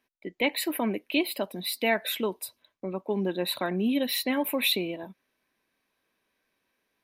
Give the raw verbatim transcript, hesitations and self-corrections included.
De deksel van de kist had een sterk slot, maar we konden de scharnieren snel forceren.